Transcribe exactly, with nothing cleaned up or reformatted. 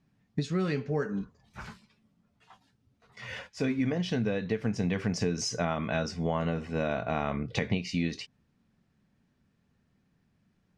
It's really important. So you mentioned the difference in differences um, as one of the um, techniques used.